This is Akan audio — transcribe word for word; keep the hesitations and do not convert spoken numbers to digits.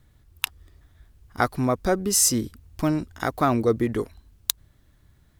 Akoma pa bi si pon akɔangua bi do.